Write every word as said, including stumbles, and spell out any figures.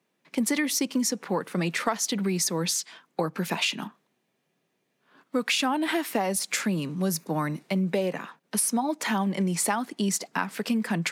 consider seeking support from a trusted resource or professional. Rukhsana Hafez Treem was born in Beira, a small town in the southeast African country